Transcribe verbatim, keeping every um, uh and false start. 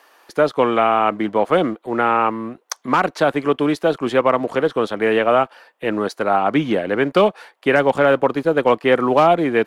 Con la Bilbao Fem, una marcha cicloturista exclusiva para mujeres con salida y llegada en nuestra villa. El evento quiere acoger a deportistas de cualquier lugar y de